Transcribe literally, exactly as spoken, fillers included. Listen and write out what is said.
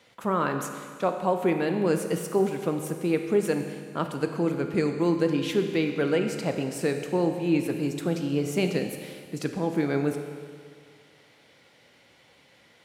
Crimes. Jock Palfreyman was escorted from Sofia Prison after the Court of Appeal ruled that he should be released, having served twelve years of his twenty-year sentence. Mister Palfreyman was